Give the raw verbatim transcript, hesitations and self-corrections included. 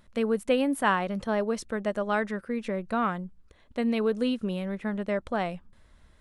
They would stay inside until I whispered that the larger creature had gone. Then they would leave me and return to their play.